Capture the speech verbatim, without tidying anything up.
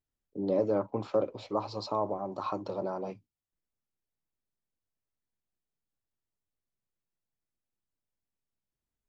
إني قادر أكون فرق في لحظة صعبة عند حد غني عليا.